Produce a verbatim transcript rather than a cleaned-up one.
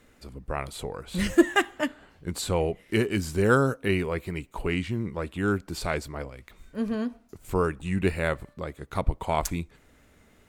of a brontosaurus. And so is there a like an equation, like you're the size of my leg, mm-hmm. for you to have like a cup of coffee